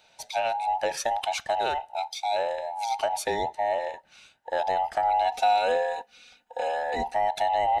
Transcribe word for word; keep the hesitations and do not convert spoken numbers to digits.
Puis avec une personne que je connais, qui euh, vit comme ça, pour euh, dans une communauté euh, euh, étant autonome.